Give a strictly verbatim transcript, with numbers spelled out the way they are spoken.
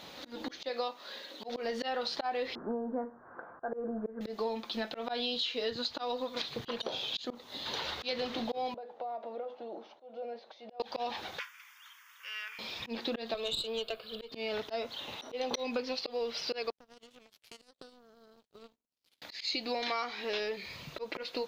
Wypuśćcie go, w ogóle zero starych, nie idzie starej lidzie, żeby gołąbki naprowadzić. Zostało po prostu kilka sztuk. Jeden tu gołąbek ma po prostu uszkodzone skrzydełko. Niektóre tam jeszcze nie tak zbytnio nie latają. Jeden gołąbek został z tego powodu, że ma skrzydło. Skrzydło ma yy, po prostu